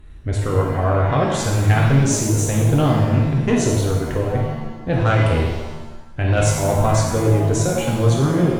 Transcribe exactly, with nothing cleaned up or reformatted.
Mister R. Hodgson happened to see the same phenomenon in his observatory at Highgate, and thus all possibility of deception was removed.